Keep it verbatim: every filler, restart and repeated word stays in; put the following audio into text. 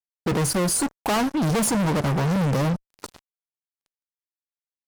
그래서 쑥과 이해승부라고 하는데요.